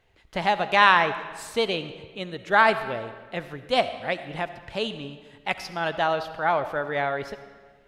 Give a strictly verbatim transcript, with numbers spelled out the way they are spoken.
to have a guy sitting in the driveway every day, right? You'd have to pay me X amount of dollars per hour for every hour he sits.